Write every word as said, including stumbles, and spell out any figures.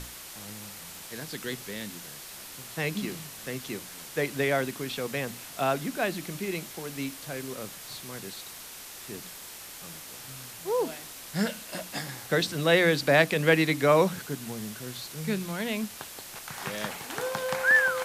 Hey, that's a great band, you guys. Thank you. Thank you. They, they are the Quiz Show Band. Uh, you guys are competing for the title of Smartest Kid on the Block. Kirsten Layer is back and ready to go. Good morning, Kirsten. Good morning. Yeah.